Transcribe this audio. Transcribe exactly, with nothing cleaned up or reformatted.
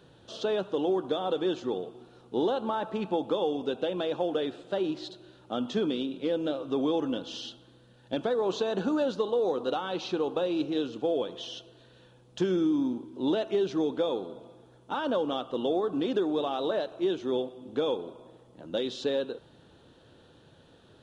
Saith the Lord God of Israel, let my people go, that they may hold a feast unto me in the wilderness. And Pharaoh said, who is the Lord, that I should obey his voice, to let Israel go? I know not the Lord, neither will I let Israel go. And they said,